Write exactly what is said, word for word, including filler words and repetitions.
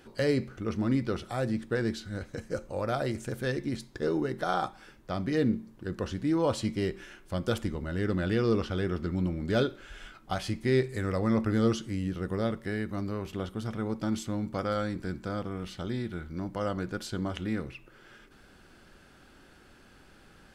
Ape, los monitos, Agix, Pedex, Orai, C F X, T V K, también el positivo, así que fantástico, me alegro, me alegro de los alegros del mundo mundial. Así que enhorabuena a los premiados y recordar que cuando las cosas rebotan son para intentar salir, no para meterse más líos.